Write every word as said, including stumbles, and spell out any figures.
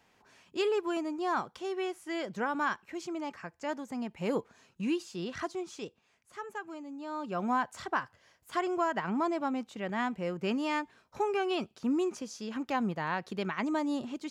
일, 이 부에는요. 케이비에스 드라마 효시민의 각자 도생의 배우 유희씨, 하준씨. 삼, 사 부에는요. 영화 차박, 살인과 낭만의 밤에 출연한 배우 데니안, 홍경인, 김민채씨 함께합니다. 기대 많이 많이 해주시고요.